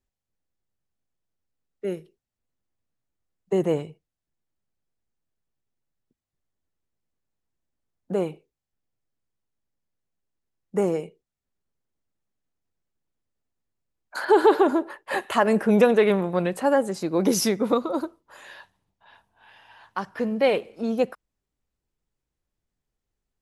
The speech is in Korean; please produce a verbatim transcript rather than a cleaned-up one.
네. 네네. 네. 네. 다른 긍정적인 부분을 찾아주시고 계시고. 아, 근데 이게